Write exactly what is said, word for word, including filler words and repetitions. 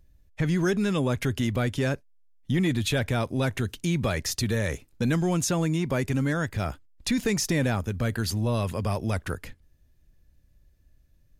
Have you ridden an electric e-bike yet? You need to check out Lectric E-Bikes today, the number one selling e-bike in America. Two things stand out that bikers love about Lectric.